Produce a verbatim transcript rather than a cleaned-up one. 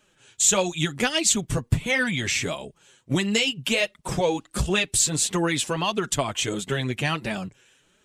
So your guys who prepare your show, when they get, quote, clips and stories from other talk shows during the countdown,